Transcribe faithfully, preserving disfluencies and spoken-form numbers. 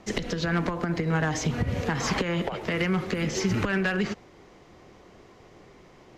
Esto ya no puede continuar así, así que esperemos que sí puedan dar